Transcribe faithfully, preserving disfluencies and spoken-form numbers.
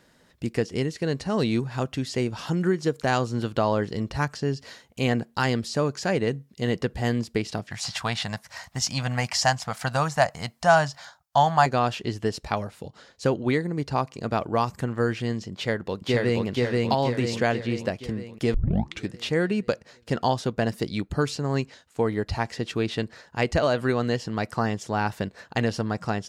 because it is going to tell you how to save hundreds of thousands of dollars in taxes, and I am so excited, and it depends based off your situation if this even makes sense, but for those that it does, oh my gosh, is this powerful. So we're going to be talking about Roth conversions and charitable giving charitable and giving, all giving, of these strategies giving, that can giving. give to the charity, but can also benefit you personally for your tax situation. I tell everyone this and my clients laugh, and I know some of my clients